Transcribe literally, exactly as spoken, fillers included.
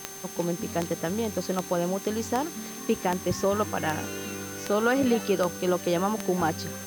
no comen picante también, entonces no podemos utilizar picante solo para, solo es líquido, que es lo que llamamos kumachi.